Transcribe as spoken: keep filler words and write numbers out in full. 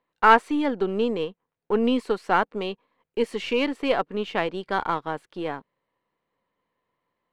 آسی الدنی نے انیس سو سات میں اس شعر سے اپنی شاعری کا آغاز کیا۔